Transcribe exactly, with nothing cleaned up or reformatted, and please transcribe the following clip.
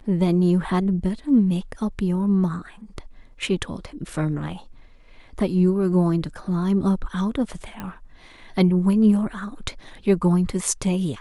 "Then you had better make up your mind," she told him firmly, "that you are going to climb up out of there, and when you're out, you're going to stay